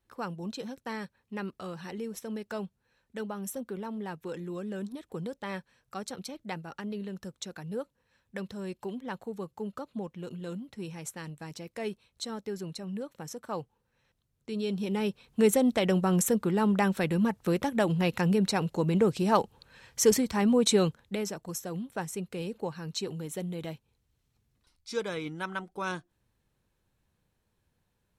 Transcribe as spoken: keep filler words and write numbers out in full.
khoảng bốn triệu ha, nằm ở hạ lưu sông Mekong. Đồng bằng sông Cửu Long là vựa lúa lớn nhất của nước ta, có trọng trách đảm bảo an ninh lương thực cho cả nước. Đồng thời cũng là khu vực cung cấp một lượng lớn thủy hải sản và trái cây cho tiêu dùng trong nước và xuất khẩu. Tuy nhiên, hiện nay, người dân tại đồng bằng sông Cửu Long đang phải đối mặt với tác động ngày càng nghiêm trọng của biến đổi khí hậu. Sự suy thoái môi trường đe dọa cuộc sống và sinh kế của hàng triệu người dân nơi đây. Chưa đầy năm năm qua,